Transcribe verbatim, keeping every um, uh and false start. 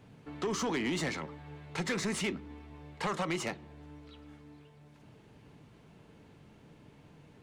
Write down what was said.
都说给云先生了，他正生气呢。他说他没钱。